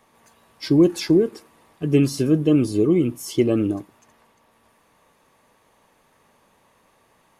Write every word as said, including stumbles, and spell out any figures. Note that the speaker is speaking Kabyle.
Cwiṭ cwiṭ ad d-nesbedd amezruy n tsekla-nneɣ.